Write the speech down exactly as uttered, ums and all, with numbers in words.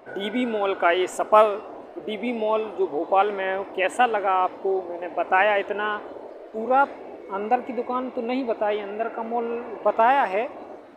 DB mall का ये सफ़र, dB mall जो भोपाल में है कैसा लगा आपको? मैंने बताया इतना, पूरा अंदर की दुकान तो नहीं बताई, अंदर का मॉल बताया है